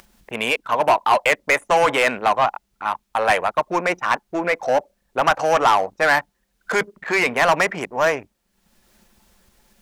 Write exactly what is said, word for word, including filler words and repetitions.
ทีนี้เขาก็บอกเอาเอสเปรสโซ่เย็นเราก็อ้าวอะไรวะก็พูดไม่ชัดพูดไม่ครบแล้วมาโทษเราใช่ไหมคือคืออย่างเงี้ยเราไม่ผิดเว้ย